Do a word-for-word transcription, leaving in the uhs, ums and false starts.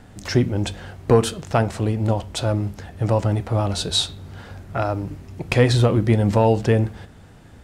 treatment, but thankfully not um, involving any paralysis. Um, cases that we've been involved in,